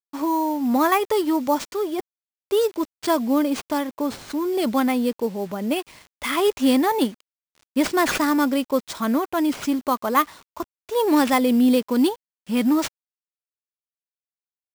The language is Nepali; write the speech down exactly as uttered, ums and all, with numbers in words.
ओहो! मलाई त यो वस्तु यति उच्च गुणस्तरको सुनले बनाइएको हो भन्ने थाहै थिएन नि। यसमा सामग्रीको छनोट अनि शिल्पकला कति मजाले मिलेको नि। हेर्नुहोस्